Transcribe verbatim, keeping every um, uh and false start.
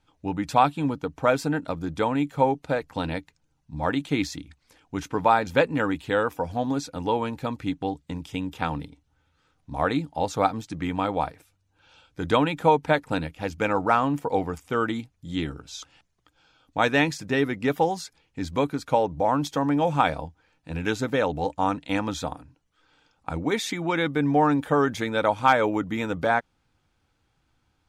We'll be talking with the president of the Doney Co. Pet Clinic, Marty Casey, which provides veterinary care for homeless and low-income people in King County. Marty also happens to be my wife. The Doney Co. Pet Clinic has been around for over thirty years. My thanks to David Giffels. His book is called Barnstorming Ohio, and it is available on Amazon. I wish he would have been more encouraging that Ohio would be in the back.